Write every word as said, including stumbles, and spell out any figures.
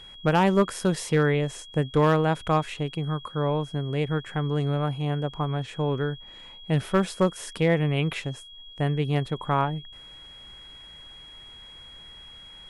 But I looked so serious that Dora left off shaking her curls and laid her trembling little hand upon my shoulder, and first looked scared and anxious, then began to cry.